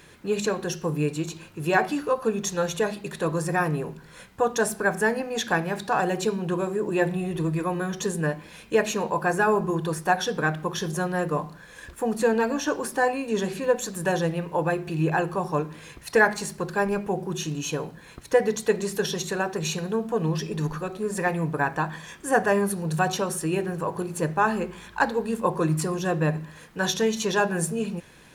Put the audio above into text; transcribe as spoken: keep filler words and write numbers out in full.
Nie chciał też powiedzieć, w jakich okolicznościach i kto go zranił. Podczas sprawdzania mieszkania w toalecie mundurowi ujawnili drugiego mężczyznę. Jak się okazało, był to starszy brat pokrzywdzonego. Funkcjonariusze ustalili, że chwilę przed zdarzeniem obaj pili alkohol. W trakcie spotkania pokłócili się. Wtedy czterdziestosześciolatek sięgnął po nóż i dwukrotnie zranił brata, zadając mu dwa ciosy, jeden w okolice pachy, a drugi w okolice żeber. Na szczęście żaden z nich nie